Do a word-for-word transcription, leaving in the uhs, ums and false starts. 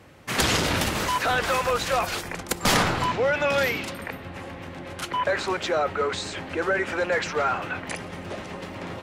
Time's almost up. We're in the lead. Excellent job, Ghosts. Get ready for the next round.